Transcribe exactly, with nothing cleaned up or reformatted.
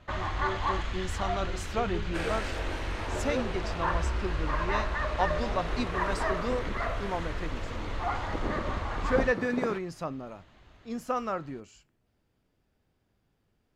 İnsanlar ısrar ediyorlar. Sen geç namaz kıldır diye Abdullah İbni Mesud'u imamete getiriyor. Şöyle dönüyor insanlara. İnsanlar diyor,